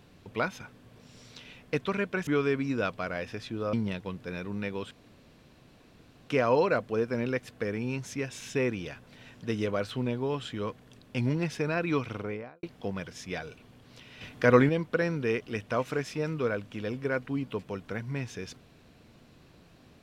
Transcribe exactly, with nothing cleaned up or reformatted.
plaza. Esto representó de vida para ese ciudadano con tener un negocio que ahora puede tener la experiencia seria de llevar su negocio en un escenario real comercial. Carolina Emprende le está ofreciendo el alquiler gratuito por tres meses